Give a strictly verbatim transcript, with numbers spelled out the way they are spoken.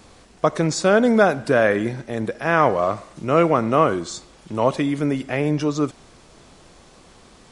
But concerning that day and hour no one knows, not even the angels of